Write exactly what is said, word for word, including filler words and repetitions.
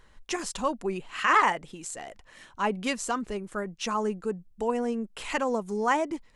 "Just hope we had," he said. "I'd give something for a jolly good boiling kettle of lead."